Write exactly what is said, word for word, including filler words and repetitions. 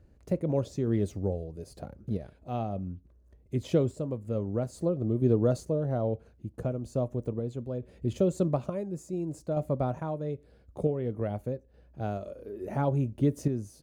take a more serious role this time. Yeah. Um, it shows some of the Wrestler, the movie The Wrestler, how he cut himself with the razor blade. It shows some behind-the-scenes stuff about how they choreograph it, uh, how he gets his